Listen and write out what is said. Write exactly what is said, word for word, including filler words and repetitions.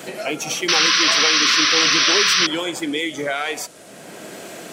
A gente estima ali que a gente vai investir em torno de dois milhões e meio de reais